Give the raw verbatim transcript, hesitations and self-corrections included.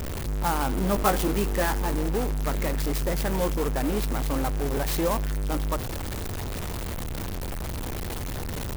eh, no perjudica a ningú, perquè existeixen molts organismes on la població doncs, pot